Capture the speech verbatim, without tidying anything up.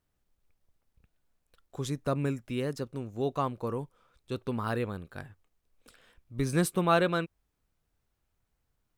खुशी तब मिलती है जब तुम वो काम करो जो तुम्हारे मन का है। बिजनेस तुम्हारे मन